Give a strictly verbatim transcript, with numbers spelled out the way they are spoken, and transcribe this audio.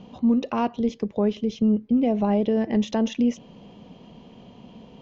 mundartlich gebräuchlichen "in der Weide" entstand schließlich